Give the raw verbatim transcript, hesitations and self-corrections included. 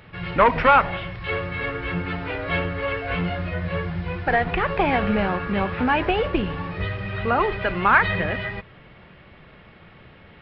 No trucks. But I've got to have milk. Milk for my baby. Close to Marcus?